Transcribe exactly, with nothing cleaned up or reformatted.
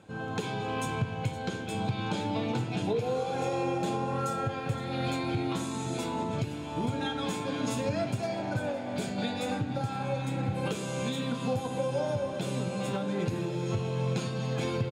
Una notte di settembre mi diventai il fuoco